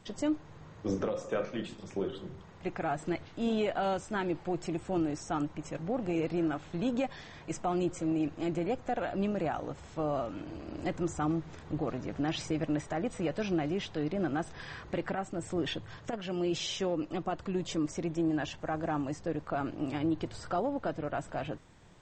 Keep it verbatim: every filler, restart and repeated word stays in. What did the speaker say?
Здравствуйте, отлично слышно. Прекрасно. И э, с нами по телефону из Санкт-Петербурга Ирина Флиге, исполнительный директор мемориала в э, этом самом городе, в нашей северной столице. Я тоже надеюсь, что Ирина нас прекрасно слышит. Также мы еще подключим в середине нашей программы историка Никиту Соколова, который расскажет